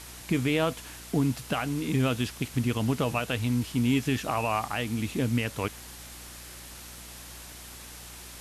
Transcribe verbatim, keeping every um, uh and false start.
gewährt und dann, also spricht mit ihrer Mutter weiterhin Chinesisch, aber eigentlich mehr Deutsch.